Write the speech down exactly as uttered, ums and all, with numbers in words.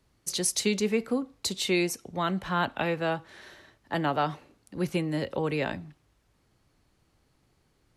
It's just too difficult to choose one part over another within the audio.